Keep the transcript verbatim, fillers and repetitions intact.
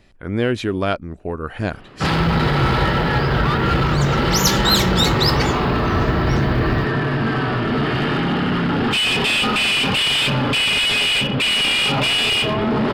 And there's your Latin Quarter hat.